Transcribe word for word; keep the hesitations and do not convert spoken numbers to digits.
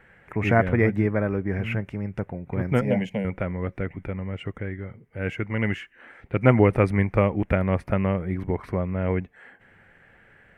Rosát, hogy egy évvel előbb jöhessen ki, mint a konkurencia. Nem, nem is nagyon támogatták utána már sokáig az elsőt, meg nem is, tehát nem volt az, mint a, utána aztán a Xbox One-nál, hogy